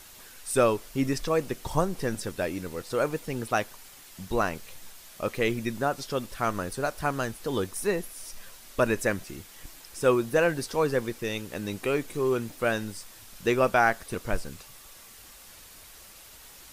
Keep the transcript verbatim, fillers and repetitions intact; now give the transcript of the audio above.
So he destroyed the contents of that universe. So everything is like blank. Okay, he did not destroy the timeline. So that timeline still exists, but it's empty. So Zeta destroys everything, and then Goku and friends, they go back to the present.